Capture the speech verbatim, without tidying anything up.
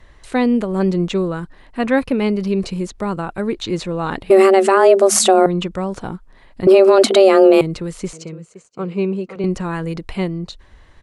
Friend, the London jeweller, had recommended him to his brother, a rich Israelite who had a valuable store in Gibraltar, and who wanted a young man to assist him, on whom he could entirely depend.